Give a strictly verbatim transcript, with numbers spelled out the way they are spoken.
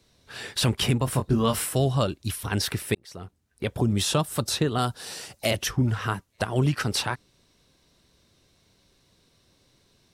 som kæmper for bedre forhold i franske fængsler. Ja, Brune Missop fortæller, at hun har daglig kontakt